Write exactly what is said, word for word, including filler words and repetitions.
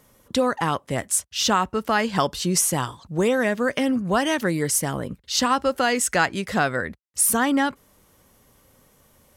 Outdoor Outfits. Shopify helps you sell. Wherever and whatever you're selling, Shopify's got you covered. Sign up.